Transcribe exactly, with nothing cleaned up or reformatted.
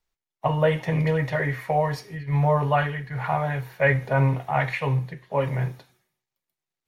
a latent military force is more likely to have an effect than actual deployment.